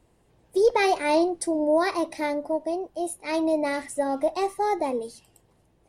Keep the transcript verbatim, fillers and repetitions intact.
Wie bei allen Tumorerkrankungen ist eine Nachsorge erforderlich.